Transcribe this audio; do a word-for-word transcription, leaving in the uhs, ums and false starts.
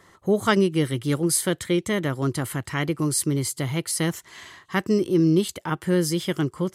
Hochrangige Regierungsvertreter, darunter Verteidigungsminister Hegseth, hatten im nicht abhörsicheren Kurzgespräch